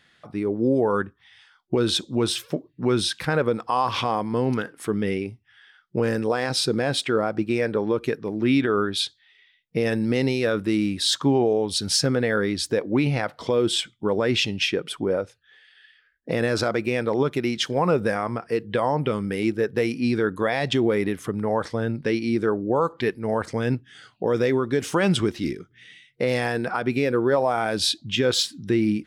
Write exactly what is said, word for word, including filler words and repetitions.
The award was was was kind of an aha moment for me when last semester I began to look at the leaders in many of the schools and seminaries that we have close relationships with. And as I began to look at each one of them, it dawned on me that they either graduated from Northland, they either worked at Northland, or they were good friends with you. And I began to realize just the